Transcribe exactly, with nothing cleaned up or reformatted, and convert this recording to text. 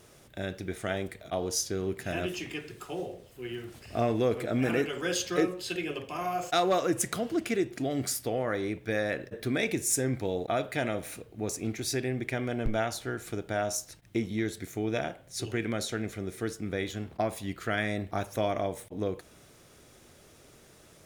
And to be frank, I was still kind How of... How did you get the call? Were you oh, look, I mean, at it, a restaurant, it, sitting in the bath? Uh, well, it's a complicated, long story, but to make it simple, I kind of was interested in becoming an ambassador for the past eight years before that. So pretty much starting from the first invasion of Ukraine, I thought of, look,